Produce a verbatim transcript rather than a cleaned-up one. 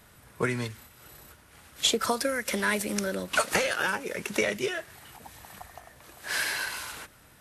What do you mean? She called her a conniving little... Oh, hey, I, I get the idea.